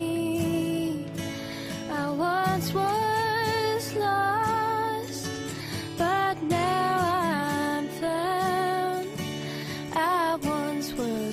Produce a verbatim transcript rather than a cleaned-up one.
I once was lost, but now I'm found. I once was